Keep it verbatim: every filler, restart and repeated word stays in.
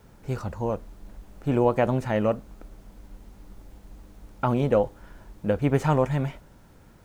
พี่ขอโทษพี่รู้ว่าแกต้องใช้รถเอางี้เดี๋ยวเดี๋ยวพี่ไปเช่ารถให้ไหม